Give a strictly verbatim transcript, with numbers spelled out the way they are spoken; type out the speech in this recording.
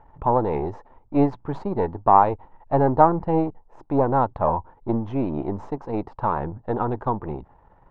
Polonaise is preceded by an andante spianato in G in six eight time and unaccompanied.